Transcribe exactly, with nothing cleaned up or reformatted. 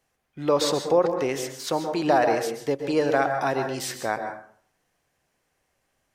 Los soportes son pilares de piedra arenisca.